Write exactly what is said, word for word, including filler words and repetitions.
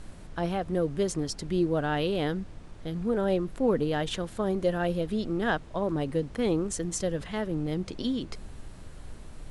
I have no business to be what I am, and when I am forty I shall find that I have eaten up all my good things instead of having them to eat.